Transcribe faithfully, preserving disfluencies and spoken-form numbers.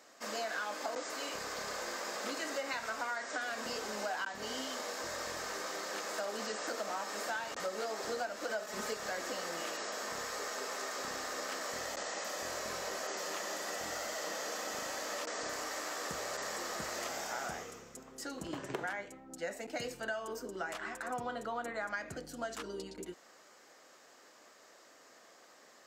then I'll post it. We just been having a hard time getting what I need, so we just took them off the site. But we'll, we're going to put up some six thirteen wigs. Too easy, right? Just in case for those who like, I, I don't want to go under there, I might put too much glue, you could do